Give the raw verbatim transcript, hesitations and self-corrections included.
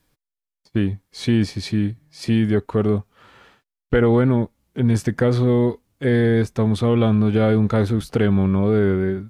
Sí, sí, sí, sí, sí, de acuerdo. Pero bueno, en este caso eh, estamos hablando ya de un caso extremo, ¿no? De, de-